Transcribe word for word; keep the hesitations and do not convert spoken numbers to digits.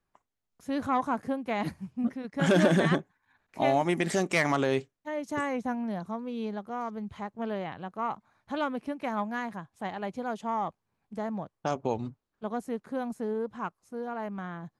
ซื้อเขาค่ะเครื่องแกงคือเครื่องเครื่องนะเคอ๋อรื่องมีเป็นเครื่องแกงมาเลยใช่ใช่ทางเหนือเขามีแล้วก็เป็นแพ็คมาเลยอ่ะแล้วก็ถ้าเรามีเครื่องแกงเราง่ายค่ะใส่อะไรที่เราชอบได้หมดครับผมแล้วก็ซื้อเครื่องซื้อผักซื้ออะไรมา